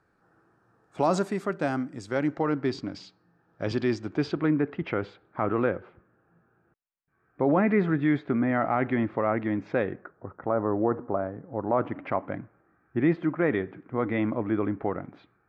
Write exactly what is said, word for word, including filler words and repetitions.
Philosophy for them is very important business, as it is the discipline that teaches us how to live. But when it is reduced to mere arguing for arguing's sake, or clever wordplay, or logic chopping, it is degraded to a game of little importance.